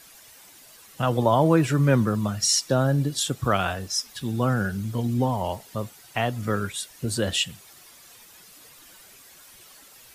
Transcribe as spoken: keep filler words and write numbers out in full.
I will always remember my stunned surprise to learn the law of adverse possession.